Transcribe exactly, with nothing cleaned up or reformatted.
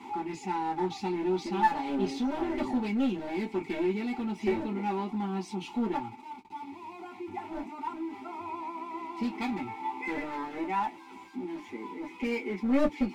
con esa voz salerosa y sumamente juvenil, ¿eh? Porque yo ya la he conocido con una voz más oscura. Sí, Carmen. Pero era, no sé, es que es muy